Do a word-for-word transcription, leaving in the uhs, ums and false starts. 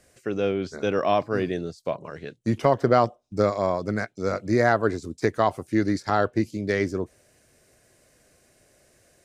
for those yeah. that are operating in the spot market. You talked about the, uh, the, the, the average as we tick off a few of these higher peaking days. It'll